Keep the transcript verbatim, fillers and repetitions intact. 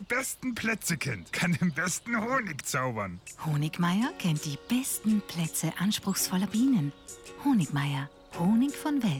besten Plätze kennt, kann den besten Honig zaubern. Honigmeier kennt die besten Plätze anspruchsvoller Bienen. Honigmeier, Honig von Welt.